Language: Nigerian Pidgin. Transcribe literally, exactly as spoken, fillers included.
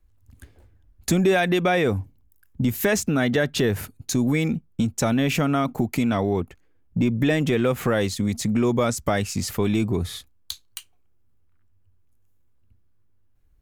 Tunde Adebayo, the first Naija chef to win International Cooking Award, dey blend jollof rice with global spices for Lagos.